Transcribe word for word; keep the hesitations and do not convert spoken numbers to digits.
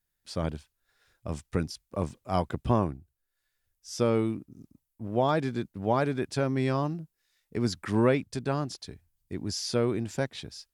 side of of Prince of Al Capone. So why did it why did it turn me on? It was great to dance to. It was so infectious.